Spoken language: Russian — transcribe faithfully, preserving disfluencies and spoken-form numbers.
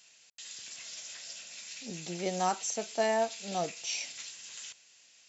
двенадцатая ночь